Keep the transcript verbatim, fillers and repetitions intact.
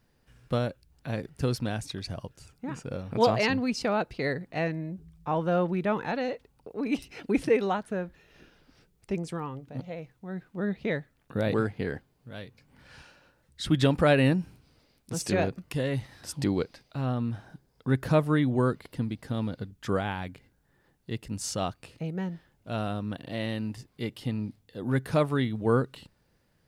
But I, Toastmasters helped. Yeah. So. Well, awesome. And we show up here, and although we don't edit, we we say lots of things wrong. But hey, we're we're here. Right. We're here. Right. Should we jump right in? Let's, Let's do, do it. it. Okay. Let's do it. Um, recovery work can become a drag. It can suck. Amen. Um, and it can recovery work